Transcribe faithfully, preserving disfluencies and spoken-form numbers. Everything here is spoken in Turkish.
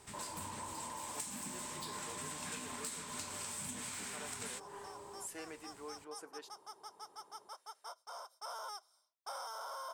Sevmediğim bir oyuncu olsa bile